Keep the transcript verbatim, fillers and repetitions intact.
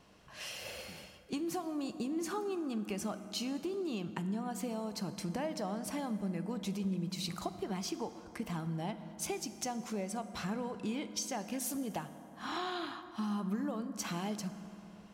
임성미, 임성희님께서 주디님 안녕하세요. 저 두 달 전 사연 보내고 주디님이 주신 커피 마시고 그 다음날 새 직장 구해서 바로 일 시작했습니다. 아, 물론 잘 적,